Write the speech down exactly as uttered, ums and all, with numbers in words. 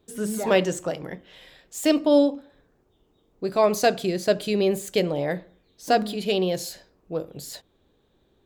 This yeah. is my disclaimer. Simple, we call them sub-Q. Sub-Q means skin layer. Subcutaneous wounds.